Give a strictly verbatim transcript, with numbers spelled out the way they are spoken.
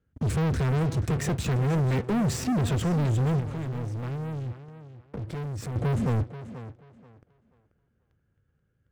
Ils font un travail qui est exceptionnel, mais eux aussi, mais ce sont des humains, des fois, il y a des images auxquelles ils sont confrontés.